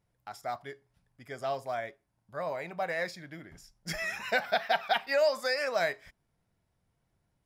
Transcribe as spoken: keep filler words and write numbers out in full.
I stopped it because I was like, bro, ain't nobody asked you to do this. You know what I'm saying? Like,